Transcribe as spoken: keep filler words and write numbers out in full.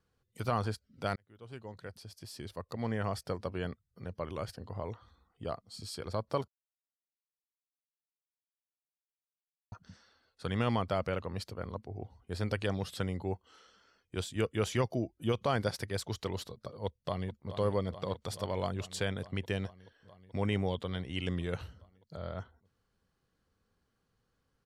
Ja tämä on siis, tämä näkyy tosi konkreettisesti siis vaikka monien haasteltavien nepalilaisten kohdalla. Ja siis siellä saattaa olla. Se on nimenomaan tämä pelko, mistä Venla puhuu. Ja sen takia musta se niinku, jos, jos joku jotain tästä keskustelusta ottaa, niin mä toivon, että ottaisi tavallaan just sen, että miten monimuotoinen ilmiö ää,